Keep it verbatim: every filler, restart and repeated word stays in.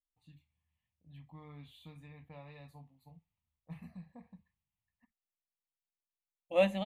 sportif. Du coup, euh, je choisirais le Ferrari à cent pour cent. Ouais, c'est vrai